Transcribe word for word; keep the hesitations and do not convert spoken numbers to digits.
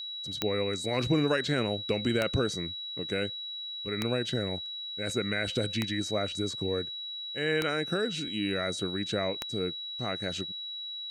some spoilers. As long as you put it in the right channel, don't be that person, okay? Put it in the right channel. That's at mash.gg slash Discord. And I encourage you guys to reach out to Podcasters